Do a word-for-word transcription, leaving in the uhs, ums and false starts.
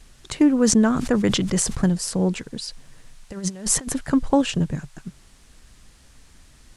Fortitude was not the rigid discipline of soldiers. There was no sense of compulsion about them.